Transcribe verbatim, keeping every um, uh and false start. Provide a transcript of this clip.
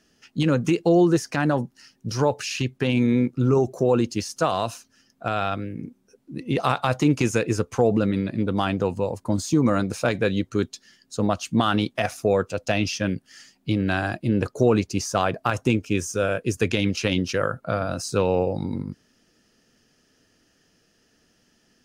you know, the, all this kind of drop shipping, low quality stuff, um, I, I think is a, is a problem in, in the mind of, of consumer. And the fact that you put so much money, effort, attention in uh, in the quality side, I think is uh, is the game changer. Uh, so. Um,